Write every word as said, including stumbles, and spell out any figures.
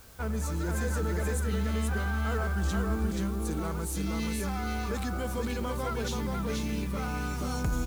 Let me see you, see, make a speed. I rap with you, till I'm a see. Make you pray for me, no matter what you believe.